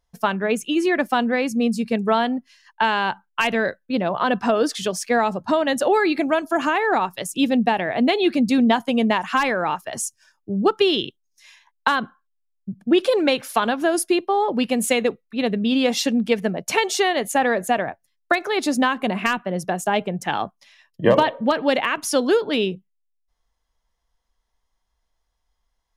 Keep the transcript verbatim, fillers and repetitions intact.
fundraise. Easier to fundraise means you can run uh, either, you know, unopposed because you'll scare off opponents, or you can run for higher office, even better. And then you can do nothing in that higher office. Whoopee. Um, we can make fun of those people. We can say that, you know, the media shouldn't give them attention, et cetera, et cetera. Frankly, it's just not going to happen as best I can tell. Yep. But what would absolutely